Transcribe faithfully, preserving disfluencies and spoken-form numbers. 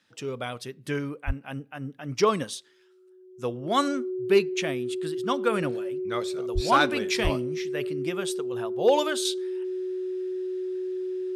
to about it, do and and and, and join us. The one big change, because it's not going away, no, it's not. But the one Sadly, big change they can give us that will help all of us